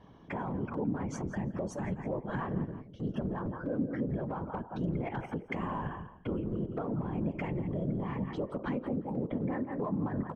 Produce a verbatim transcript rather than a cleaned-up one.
เก้ามีความหมายสำคัญต่อสายพัวพันธุ์ที่กำลังเพิ่มขึ้นระหว่างปักกิ่งและแอฟริกาโดยมีเป้าหมายในการดำเนินงานเกี่ยวกับภัยข่มขู่ทางด้านความมั่นค